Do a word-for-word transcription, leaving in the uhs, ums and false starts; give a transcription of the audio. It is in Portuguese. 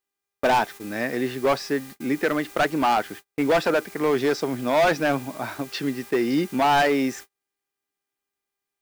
práticos, né? Eles gostam de ser literalmente pragmáticos. Quem gosta da tecnologia somos nós, né? O time de T I, mas